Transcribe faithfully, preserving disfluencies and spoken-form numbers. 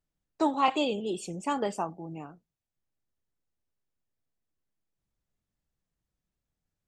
动画电影里形象的小姑娘。